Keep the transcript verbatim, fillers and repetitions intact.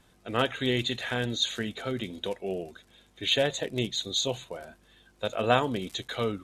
and I created hands free coding dot org to share techniques and software that allow me to code